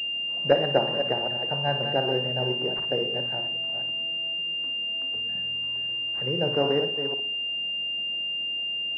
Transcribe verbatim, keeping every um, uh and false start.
ได้อันดับอากาศทำงานเหมือนกันเลยในนาวิเกียเตนะครับอันนี้เราจะเวฟเซล